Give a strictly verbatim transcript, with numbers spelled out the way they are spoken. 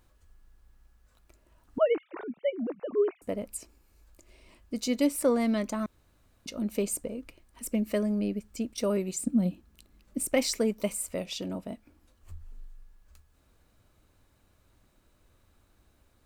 What is something with the Holy Spirit? The Jerusalem dance on Facebook has been filling me with deep joy recently, especially this version of it.